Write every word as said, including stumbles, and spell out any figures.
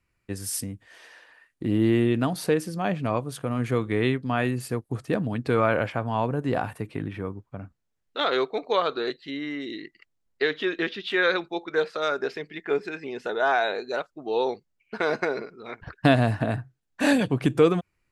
assim. E não sei esses mais novos que eu não joguei, mas eu curtia muito. Eu a- achava uma obra de arte aquele jogo, cara. Não, eu concordo. É que eu te, eu te tinha um pouco dessa, dessa implicânciazinha, sabe? Ah, gráfico bom. O que todo mundo